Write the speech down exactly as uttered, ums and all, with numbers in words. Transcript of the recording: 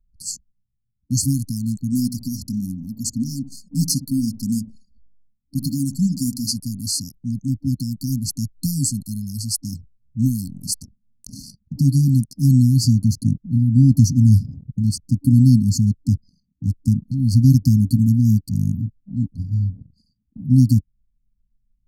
jos vertaa niin kuin näitä kahta maailmaa, koska mä en itse koe, että ne, totta kai ne kulkee käsi kädessä, mutta me puhutaan kahdesta täysin erilaisesta maailmasta. Tuota ennen, ennen asiaa, koska muutos oli, oli sitten kyllä niin iso, että, että se vertailu kyllä vaikea. Liike